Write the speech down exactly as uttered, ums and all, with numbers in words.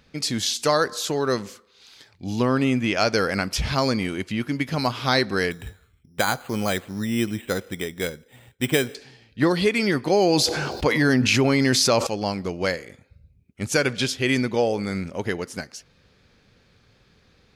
to start sort of learning the other. And I'm telling you, if you can become a hybrid, that's when life really starts to get good, because you're hitting your goals, but you're enjoying yourself along the way instead of just hitting the goal and then, okay, what's next?